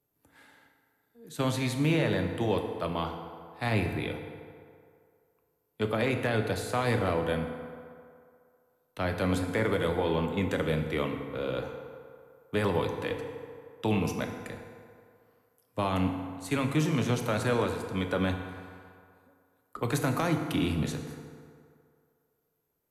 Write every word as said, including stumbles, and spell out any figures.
Se on siis mielen tuottama häiriö, joka ei täytä sairauden tai tämmöisen terveydenhuollon intervention ö, velvoitteita, tunnusmerkkejä, vaan siinä on kysymys jostain sellaisesta, mitä me oikeastaan kaikki ihmiset